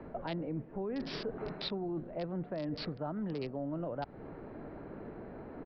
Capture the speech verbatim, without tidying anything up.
einen Impuls zu eventuellen Zusammenlegungen oder